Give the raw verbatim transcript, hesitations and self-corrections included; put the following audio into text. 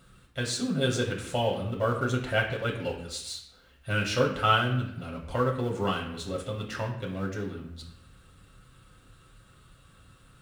As soon as it had fallen, the barkers attacked it like locusts, and in a short time not a particle of rind was left on the trunk and larger limbs.